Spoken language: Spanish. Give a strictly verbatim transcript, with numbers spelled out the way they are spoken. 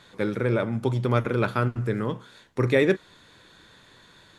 el rela- un poquito más relajante, ¿no? Porque hay de